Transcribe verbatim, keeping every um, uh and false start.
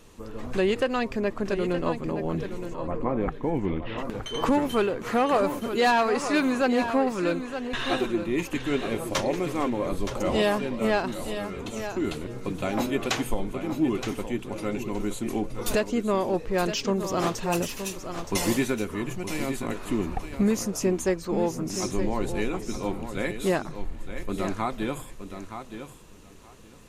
Da jeder neun kann konnte du nun auf und was war der Kurvel? Kurvel, Kurve. Ja, aber ich will mir sagen, die Kurveln. Also die nächste können einfach auch sagen, also Kurve. Ja, ja, ja. Und dann geht das die Form von dem Ruhe. Das geht wahrscheinlich noch ein bisschen ob. Das geht noch ob, ja, eine Stunde bis anderthalb. Und wie ist das der wenig mit der ganzen Aktion? Müssen sie sechs Uhr abends. Also morgens elf bis abends sechs. Ja. Und dann hat der, und dann hat der